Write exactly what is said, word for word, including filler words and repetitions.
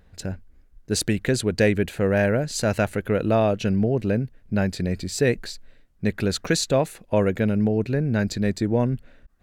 The speakers were David Ferreira, South Africa at Large and Magdalen, nineteen eighty-six, Nicholas Kristof, Oregon and Magdalen, nineteen eighty-one,